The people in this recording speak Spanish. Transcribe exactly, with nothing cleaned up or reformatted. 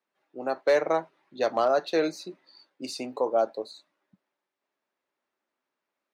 una perra llamada Chelsea y cinco gatos.